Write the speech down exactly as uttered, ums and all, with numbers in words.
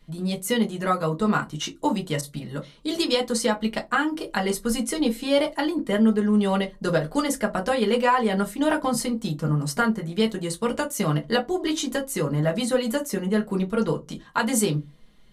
di iniezione di droga automatici o viti a spillo. Il divieto si applica anche alle esposizioni e fiere all'interno dell'Unione, dove alcune scappatoie legali hanno finora consentito, nonostante il divieto di esportazione, la pubblicizzazione e la visualizzazione di alcuni prodotti, ad esempio